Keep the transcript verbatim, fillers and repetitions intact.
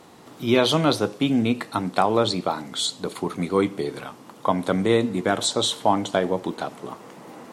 Hi ha zones de pícnic amb taules i bancs, de formigó i pedra, com també diverses fonts d'aigua potable.